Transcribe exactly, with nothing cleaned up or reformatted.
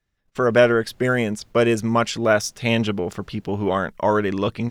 for a better experience, but is much less tangible for people who aren't already looking